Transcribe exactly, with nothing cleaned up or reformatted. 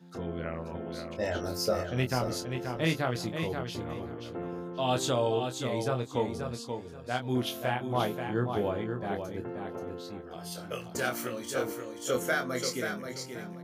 COVID. I don't know. What's Damn, that sucks. Anytime, that sucks. anytime, anytime I see COVID, you know. Uh, so, uh, so yeah, he's on the COVID. He's on the COVID. That moves Fat Mike, your boy, back to the back to the receiver. Uh, so definitely, definitely. So Fat Mike's getting.